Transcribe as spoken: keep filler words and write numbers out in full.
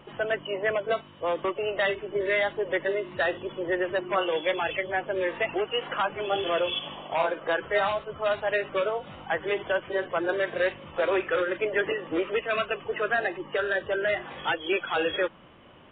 इस समय चीजें मतलब प्रोटीन टाइप की चीजें या फिर विटामिन टाइप की चीजें जैसे फल हो गए मार्केट में ऐसा मिलते हैं, वो चीज खा के मन भरो और घर पे आओ तो थोड़ा सा रेस्ट करो, एटलीस्ट दस मिनट पंद्रह मिनट रेस्ट करो ही करो। लेकिन जो चीज बीच बीच में मतलब कुछ होता है ना कि चल रहा है चल रहा है आज ये खा लेते हो,